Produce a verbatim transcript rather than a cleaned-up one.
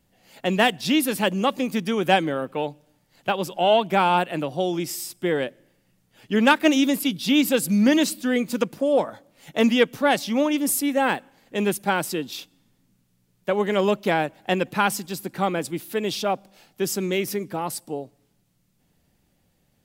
And that Jesus had nothing to do with that miracle. That was all God and the Holy Spirit. You're not going to even see Jesus ministering to the poor and the oppressed. You won't even see that in this passage that we're going to look at and the passages to come as we finish up this amazing gospel.